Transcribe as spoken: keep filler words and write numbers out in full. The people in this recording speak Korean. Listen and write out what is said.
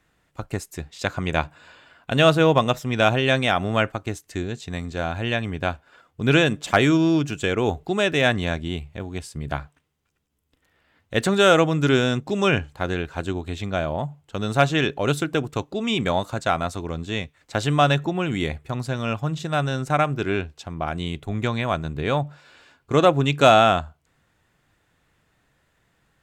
팟캐스트 시작합니다. 안녕하세요. 반갑습니다. 한량의 아무말 팟캐스트 진행자 한량입니다. 오늘은 자유 주제로 꿈에 대한 이야기 해보겠습니다. 애청자 여러분들은 꿈을 다들 가지고 계신가요? 저는 사실 어렸을 때부터 꿈이 명확하지 않아서 그런지 자신만의 꿈을 위해 평생을 헌신하는 사람들을 참 많이 동경해 왔는데요. 그러다 보니까